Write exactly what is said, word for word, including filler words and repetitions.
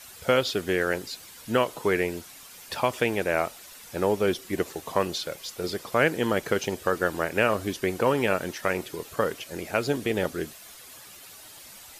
perseverance, not quitting, toughing it out, and all those beautiful concepts. There's a client in my coaching program right now who's been going out and trying to approach, and he hasn't been able to